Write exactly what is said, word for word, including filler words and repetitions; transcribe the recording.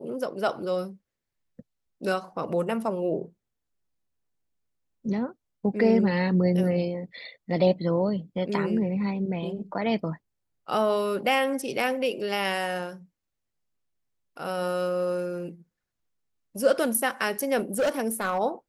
cũng rộng rộng rồi. Được khoảng bốn năm phòng ngủ. Đó, ok Ừ. mà mười Ừ. người là đẹp rồi. Thế tám Ừ. người với hai em bé Ừ. quá đẹp rồi. Ờ, đang chị đang định là ờ, giữa tuần sau à chứ nhầm giữa tháng sáu